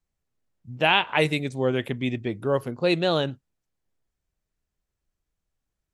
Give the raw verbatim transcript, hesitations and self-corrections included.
That, I think, is where there could be the big growth. And Clay Millen,